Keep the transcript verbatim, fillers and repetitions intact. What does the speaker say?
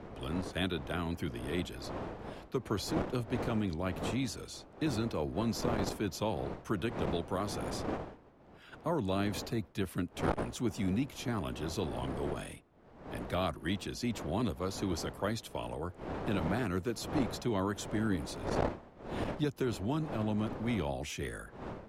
disciplines handed down through the ages, the pursuit of becoming like Jesus isn't a one-size-fits-all predictable process. Our lives take different turns with unique challenges along the way, and God reaches each one of us who is a Christ follower in a manner that speaks to our experiences. Yet there's one element we all share: